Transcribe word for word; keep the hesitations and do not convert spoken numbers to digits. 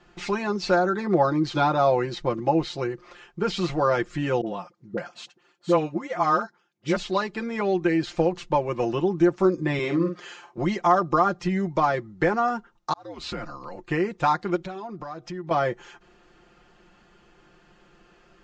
Mostly on Saturday mornings, not always, but mostly, this is where I feel uh, best. So we are, just like in the old days, folks, but with a little different name. We are brought to you by Benna Auto Center, okay? Talk of the Town, brought to you by